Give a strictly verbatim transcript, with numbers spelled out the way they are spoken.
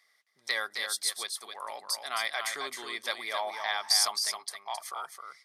their gifts with the world. And I, I truly believe that we all have something to offer.